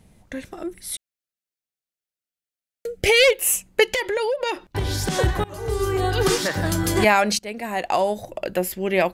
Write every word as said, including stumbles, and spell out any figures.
Guckt euch mal an, wie süß. Pilz mit der Blume. Ja, und ich denke halt auch, das wurde ja auch